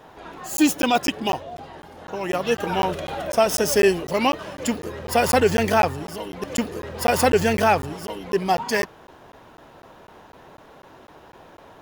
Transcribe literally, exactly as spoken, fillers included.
systématiquement. Regardez comment ça, c'est vraiment, tu, ça, ça devient grave. Ils ont, tu, ça, ça devient grave. Ils ont des matins.